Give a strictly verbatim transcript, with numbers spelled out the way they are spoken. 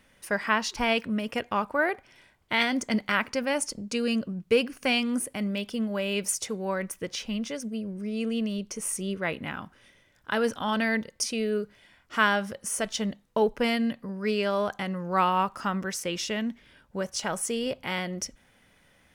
for hashtag Make It Awkward, and an activist doing big things and making waves towards the changes we really need to see right now. I was honored to have such an open, real, and raw conversation with Chelsea, and